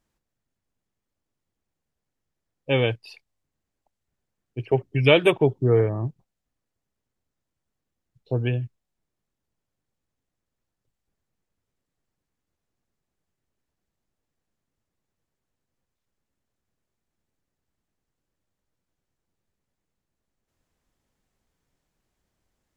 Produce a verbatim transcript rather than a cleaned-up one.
Evet. E, çok güzel de kokuyor ya. Tabii.